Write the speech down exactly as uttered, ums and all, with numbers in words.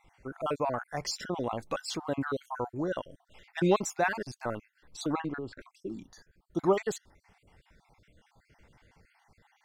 of our external life, but surrender of our will. And once that is done, surrender is complete. The greatest